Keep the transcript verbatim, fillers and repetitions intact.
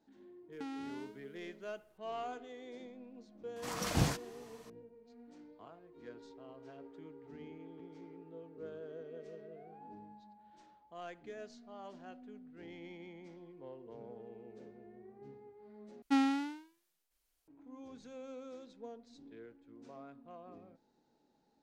If you believe that parting's best, I guess I'll have to dream the rest. I guess I'll have to dream alone. Cruises once dear to my heart